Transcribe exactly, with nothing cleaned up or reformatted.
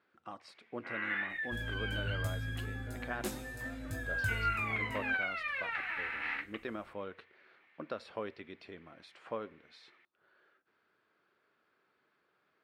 Arzt, Unternehmer und Gründer der Rising King Academy. Das ist mein Podcast Verabredung mit dem Erfolg und das heutige Thema ist folgendes.